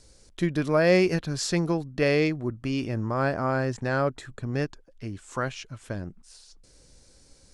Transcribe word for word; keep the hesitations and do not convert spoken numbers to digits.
To delay it a single day would be in my eyes now to commit a fresh offense.